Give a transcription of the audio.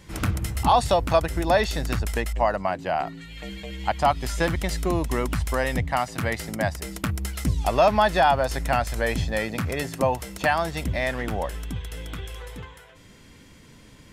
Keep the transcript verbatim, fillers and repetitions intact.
Also, public relations is a big part of my job. I talk to civic and school groups spreading the conservation message. I love my job as a conservation agent. It is both challenging and rewarding.